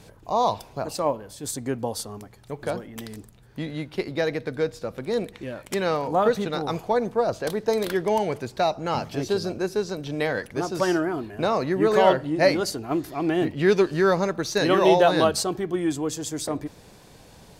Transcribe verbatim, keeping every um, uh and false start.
Oh, well. That's all it is. Just a good balsamic. Okay. Is what you need. You you, you got to get the good stuff. Again, yeah. you know, Christian, people, I'm quite impressed. Everything that you're going with is top notch. This isn't this isn't generic. This I'm not is, playing around, man. No, you, you really called, are. You, hey, listen, I'm I'm in. You're the you're one hundred percent. You don't you're need that in. much. Some people use Worcestershire. Some people.